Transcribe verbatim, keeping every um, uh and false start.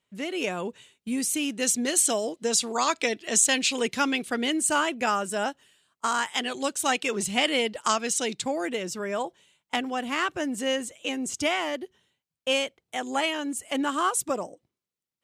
video, you see this missile, this rocket essentially coming from inside Gaza, uh, and it looks like it was headed, obviously, toward Israel. And what happens is, instead, it, it lands in the hospital.